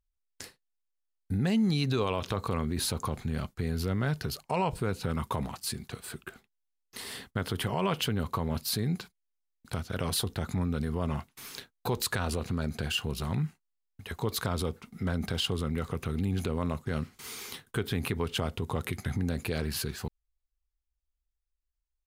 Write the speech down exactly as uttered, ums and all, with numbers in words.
Mennyi idő alatt akarom visszakapni a pénzemet, ez alapvetően a kamatszinttől függ. Mert hogyha alacsony a kamatszint, tehát erre azt szokták mondani, van a kockázatmentes hozam. Ugye kockázatmentes hozam gyakorlatilag nincs, de vannak olyan kötvénykibocsátók, akiknek mindenki elhiszi, hogy fog